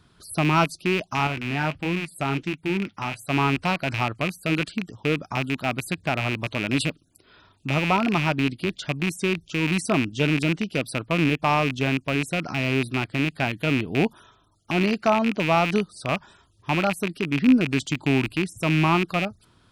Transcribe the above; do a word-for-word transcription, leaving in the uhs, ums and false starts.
समाज के आर न्यायपूर्ण, शांतिपूर्ण आ समानता के आधार पर संगठित होए आजुक आवश्यकता रहल बतौलनि छे। भगवान महावीर के छब्बीस से चौबीसम जन्म जयंती के अवसर पर नेपाल जैन परिषद आयोजना के कार्यक्रम में ओ अनेकांतवाद से हमरा सबके विभिन्न दृष्टिकोण के सम्मान कर